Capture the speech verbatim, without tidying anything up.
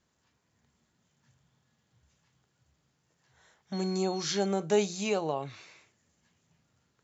мне уже надоело